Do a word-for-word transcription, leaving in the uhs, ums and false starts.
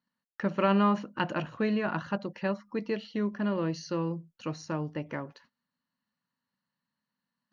Cyfrannodd at archwilio a chadw celf gwydr lliw canoloesol dros sawl degawd.